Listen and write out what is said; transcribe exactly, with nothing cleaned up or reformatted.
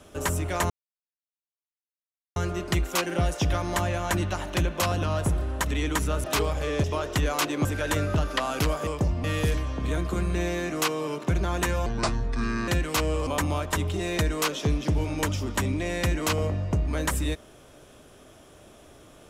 السيكا عندي تنيك في الراس شكا معايا هاني تحت البالاس دريل وزاز بروحي باتي عندي موسيقى لين تطلع روحي بيان كونيرو كبرنا عليهم نيرو ماما تيكيرو شنجيبو موتشو دينيرو منسي